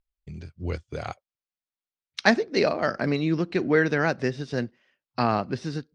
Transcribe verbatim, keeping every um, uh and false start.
with that. I think they are. I mean, you look at where they're at. This is an uh, this is a